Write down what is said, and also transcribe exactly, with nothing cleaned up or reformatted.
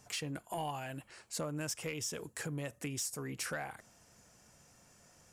action on. So in this case, it would commit these three tracks.